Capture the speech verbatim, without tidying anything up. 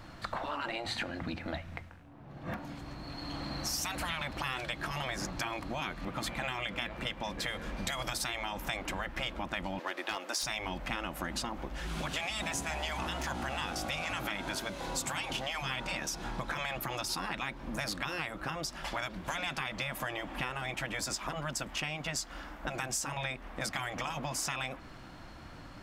It's a quality instrument we can make. Centrally planned economies don't work because you can only get people to do the same old thing, to repeat what they've already done, the same old piano, for example. What you need is the new entrepreneurs, the innovators with strange new ideas who come in from the side, like this guy who comes with a brilliant idea for a new piano, introduces hundreds of changes, and then suddenly is going global, selling